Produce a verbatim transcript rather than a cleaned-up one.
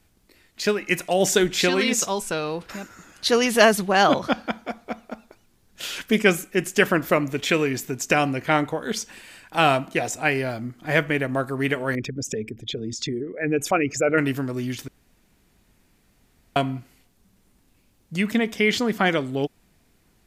Chili. It's also Chili's. Chili's also. Yep. Chili's as well. Because it's different from the Chili's that's down the concourse. Um, yes, I um, I have made a margarita-oriented mistake at the Chili's too. And it's funny because I don't even really use the... Um, you can occasionally find a local